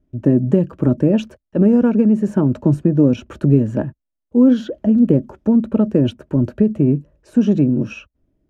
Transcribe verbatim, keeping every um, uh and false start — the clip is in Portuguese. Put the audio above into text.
da DECO Proteste, a maior organização de consumidores portuguesa. Hoje, em deco ponto proteste ponto pt, sugerimos